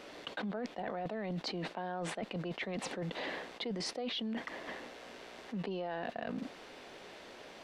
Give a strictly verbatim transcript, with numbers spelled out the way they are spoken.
convert that rather into files that can be transferred to the station via um,